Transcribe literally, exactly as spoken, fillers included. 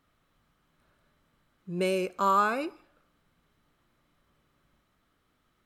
May I?